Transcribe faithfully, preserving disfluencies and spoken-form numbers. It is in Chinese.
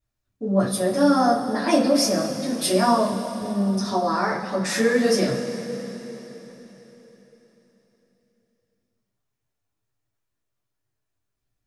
我觉得哪里都行，就只要嗯好玩儿、好吃就行。